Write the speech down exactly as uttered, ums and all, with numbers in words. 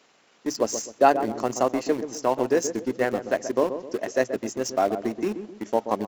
This was done in consultation with the storeholders to give them a flexible to assess the business viability before committing